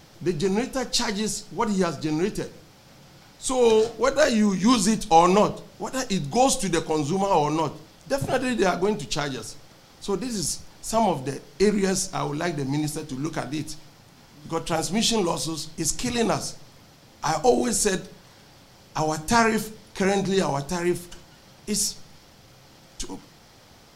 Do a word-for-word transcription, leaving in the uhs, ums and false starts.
the generator charges what he has generated. So whether you use it or not, whether it goes to the consumer or not, definitely they are going to charge us. So this is some of the areas I would like the minister to look at it. Because transmission losses is killing us. I always said our tariff, currently our tariff is to